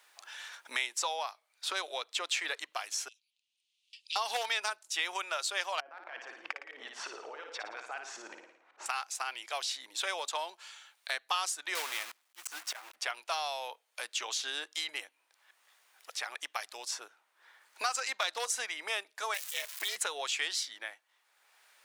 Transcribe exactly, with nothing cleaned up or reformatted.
每周啊，所以我就去了一百次。然后后面他结婚了，所以后来他改成一个月一次，我又讲了三十年，三三年到四年，所以我从诶八十六年一直讲讲到诶九十一年，我讲了一百多次。那这一百多次里面，各位也逼着我学习呢。